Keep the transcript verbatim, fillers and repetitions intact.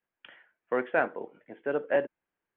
For example, instead of editing